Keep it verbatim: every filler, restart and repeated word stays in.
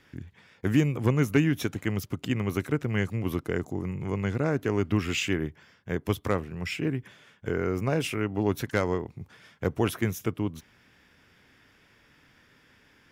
Він, вони здаються такими спокійними, закритими, як музика, яку вони грають, але дуже щирі, по-справжньому щирі. Знаєш, було цікаво, Польський інститут